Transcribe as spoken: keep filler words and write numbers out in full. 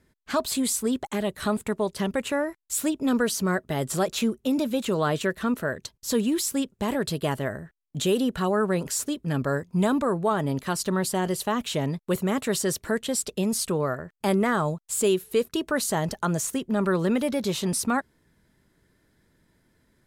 Helps you sleep at a comfortable temperature? Sleep Number Smart Beds let you individualize your comfort, so you sleep better together. J D Power ranks Sleep Number number one in customer satisfaction with mattresses purchased in-store. And now, save fifty percent on the Sleep Number Limited Edition Smart